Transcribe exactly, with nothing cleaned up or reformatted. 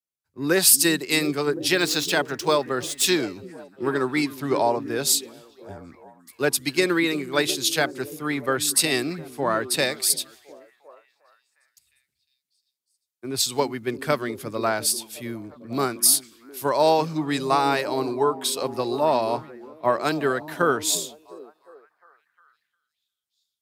listed in Genesis chapter twelve, verse two. We're going to read through all of this. Um, let's begin reading Galatians chapter three, verse ten for our text. And this is what we've been covering for the last few months. For all who rely on works of the law are under a curse.